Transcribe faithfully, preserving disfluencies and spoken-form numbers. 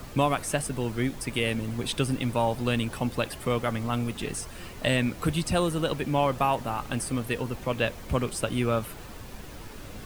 more accessible route to gaming, which doesn't involve learning complex programming languages. Um, could you tell us a little bit more about that and some of the other product, products that you have